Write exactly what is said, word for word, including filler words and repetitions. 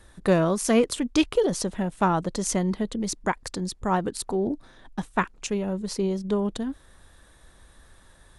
Girls say it's ridiculous of her father to send her to Miss Braxton's private school, a factory overseer's daughter.